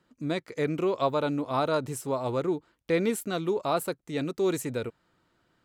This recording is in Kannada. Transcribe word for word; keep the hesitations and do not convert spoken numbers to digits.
ಮೆಕ್ ಎನ್ರೋ ಅವರನ್ನು ಆರಾಧಿಸುವ ಅವರು ಟೆನಿಸ್ನಲ್ಲೂ ಆಸಕ್ತಿಯನ್ನು ತೋರಿಸಿದರು.